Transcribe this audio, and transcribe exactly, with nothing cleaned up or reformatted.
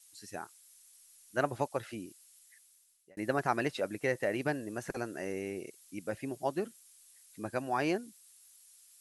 نُص ساعة، ده أنا بافكّر فيه، يعني ده ما اتعملتش قبل كده تقريبًا إن مثلًا آآ يبقى في محاضر في مكان معيّن